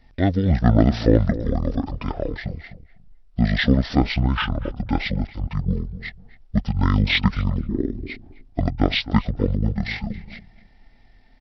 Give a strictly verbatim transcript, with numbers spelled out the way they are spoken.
I've always been rather fond of going over empty houses. There's a sort of fascination about the desolate empty rooms, with the nails sticking in the walls, and the dust thick upon the windowsills.